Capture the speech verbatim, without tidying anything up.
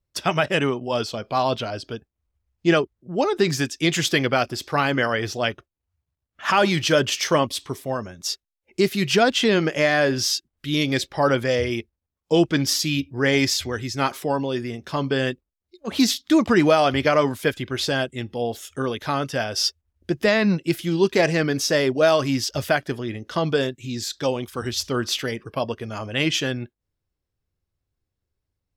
top of my head who it was, so I apologize. But, you know, one of the things that's interesting about this primary is like how you judge Trump's performance. If you judge him as being as part of a open seat race where he's not formally the incumbent, you know, he's doing pretty well. I mean, he got over fifty percent in both early contests. But then if you look at him and say, well, he's effectively an incumbent, he's going for his third straight Republican nomination,